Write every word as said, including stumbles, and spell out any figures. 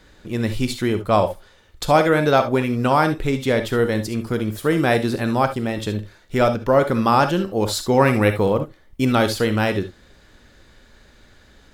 in the history of golf. Tiger ended up winning nine P G A Tour events, including three majors, and like you mentioned, he either broke a margin or scoring record in those three majors.